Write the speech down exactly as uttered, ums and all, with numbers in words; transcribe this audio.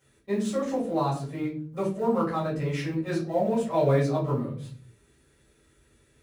In social philosophy, the former connotation is almost always uppermost.